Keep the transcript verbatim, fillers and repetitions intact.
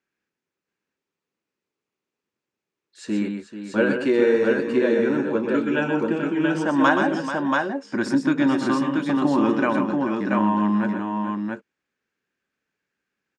Sí, bueno, es que, bueno, es que mira, yo no encuentro que las últimas películas sean malas, sean malas, pero siento que no son, siento que no son como de otra onda, como de otra onda, no, no, no es